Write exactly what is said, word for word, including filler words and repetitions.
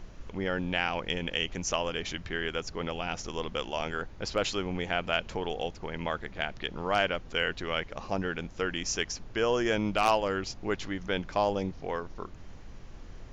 we are now in a consolidation period that's going to last a little bit longer, especially when we have that total altcoin market cap getting right up there to like one hundred thirty-six billion dollars, which we've been calling for for